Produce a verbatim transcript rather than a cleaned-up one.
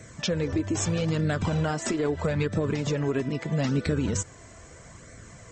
Načelnik biti smijenjen nakon nasilja u kojem je povrijeđen urednik Dnevnika Vijesti.